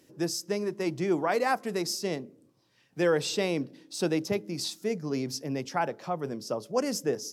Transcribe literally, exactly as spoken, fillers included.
this thing that they do right after they sin. They're ashamed, so they take these fig leaves and they try to cover themselves. What is this?